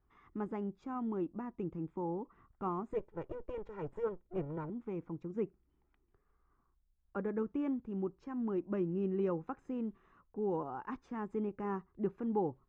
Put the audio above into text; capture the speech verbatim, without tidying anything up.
mà dành cho mười ba tỉnh, thành phố có dịch và ưu tiên cho Hải Dương, điểm nóng về phòng chống dịch. Ở đợt đầu tiên thì một trăm mười bảy nghìn liều vaccine của AstraZeneca được phân bổ